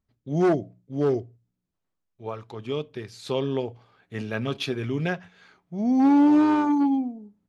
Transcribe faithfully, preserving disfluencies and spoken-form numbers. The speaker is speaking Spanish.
Wow, wow. O al coyote solo en la noche de luna. ¡Uh!